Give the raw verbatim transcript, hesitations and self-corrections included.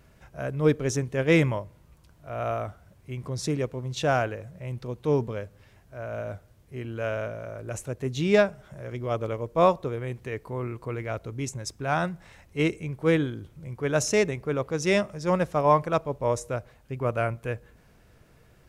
Eh, noi presenteremo eh, in Consiglio provinciale entro ottobre eh, il, la strategia eh, riguardo all'aeroporto, ovviamente col collegato business plan, e in, quel, in quella sede, in quell'occasione farò anche la proposta riguardante